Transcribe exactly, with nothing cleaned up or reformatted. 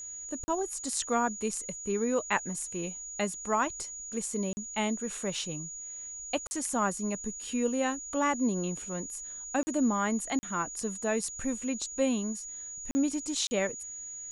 The poets described this ethereal atmosphere as bright, glistening, and refreshing, exercising a peculiar, gladdening influence over the minds and hearts of those privileged beings permitted to share it.